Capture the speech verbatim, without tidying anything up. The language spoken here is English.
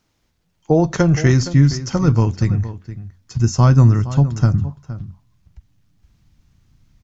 All countries, All countries use televoting, use televoting to decide on their top ten.